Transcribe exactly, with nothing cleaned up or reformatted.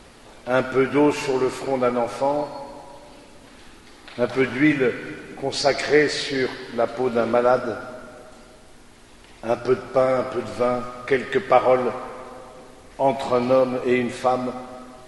Un peu d'eau sur le front d'un enfant, un peu d'huile consacrée sur la peau d'un malade, un peu de pain, un peu de vin, quelques paroles entre un homme et une femme